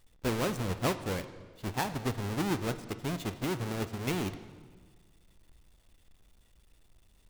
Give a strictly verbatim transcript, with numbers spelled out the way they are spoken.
There was no help for it. She had to give him leave lest the king should hear the noise he made.